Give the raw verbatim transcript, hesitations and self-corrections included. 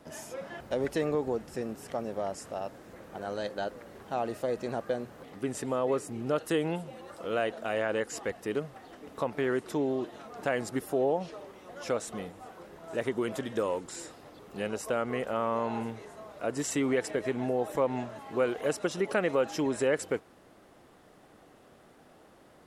Everything go good since Carnival start, and I like that all the fighting happened. Vincima was nothing like I had expected. Compare it to times before, trust me, like it going to the dogs. You understand me? Um, I just see we expected more from, well, especially Carnival Tuesday, I expect